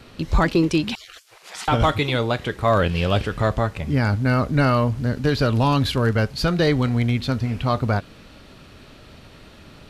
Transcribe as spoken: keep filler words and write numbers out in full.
parking decal. Stop uh, parking your electric car in the electric car parking. Yeah, no, no. There, there's a long story about it. Someday when we need something to talk about.